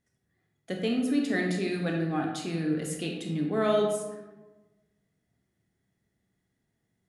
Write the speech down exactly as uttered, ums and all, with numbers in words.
The things we turn to when we want to escape to new worlds,